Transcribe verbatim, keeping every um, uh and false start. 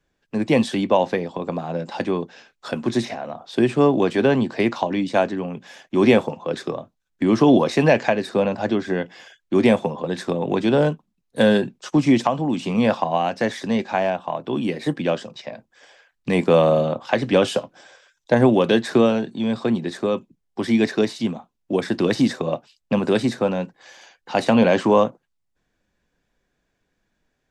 那个电池一报废或者干嘛的，它就很不值钱了。所以说，我觉得你可以考虑一下这种油电混合车。比如说我现在开的车呢，它就是油电混合的车，我觉得呃，出去长途旅行也好啊，在室内开也好，都也是比较省钱，那个还是比较省。但是我的车因为和你的车不是一个车系嘛，我是德系车，那么德系车呢，它相对来说